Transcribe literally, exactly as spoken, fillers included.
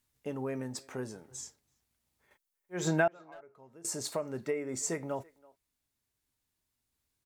in women's prisons. Here's another article. This is from the Daily Signal.